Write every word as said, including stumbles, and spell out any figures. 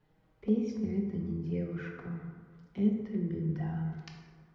песня это не девушка это беда.